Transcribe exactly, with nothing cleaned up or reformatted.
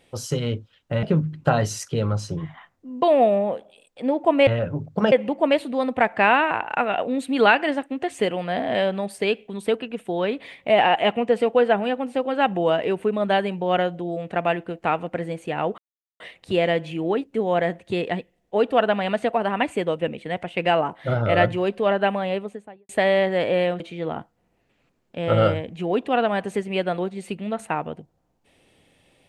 Você, é, que tá esse esquema assim? Bom, no começo É, como é do começo do ano pra cá, a- uns milagres aconteceram, né? Eu não sei, não sei o que que foi. É, a- aconteceu coisa ruim, aconteceu coisa boa. Eu fui mandada embora de um trabalho que eu tava presencial, que era de oito horas, que oito horas da manhã, mas você acordava mais cedo, obviamente, né, pra chegar lá. Era de Aham, oito horas da manhã e você saía é, é, noite de lá. aham. É, de oito horas da manhã até seis e meia da noite, de segunda a sábado.